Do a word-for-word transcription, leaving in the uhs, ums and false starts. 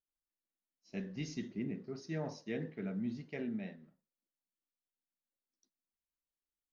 Cette discipline est aussi ancienne que la musique elle-même.